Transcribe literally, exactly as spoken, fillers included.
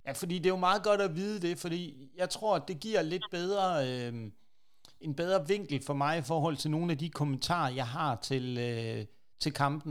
Ja, fordi det er jo meget godt at vide det, fordi jeg tror, at det giver lidt bedre, øh, en bedre vinkel for mig i forhold til nogle af de kommentarer, jeg har til, øh, til kampen.